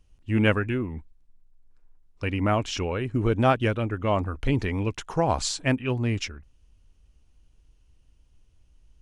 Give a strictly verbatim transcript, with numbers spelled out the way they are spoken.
You never do." Lady Mountjoy, who had not yet undergone her painting, looked cross and ill-natured.